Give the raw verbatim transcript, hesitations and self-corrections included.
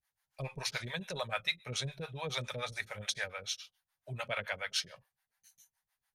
El procediment telemàtic presenta dues entrades diferenciades, una per a cada acció.